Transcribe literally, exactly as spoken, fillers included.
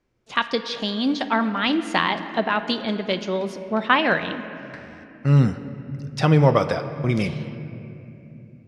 Have to change our mindset about the individuals we're hiring. Mm. Tell me more about that. What do you mean?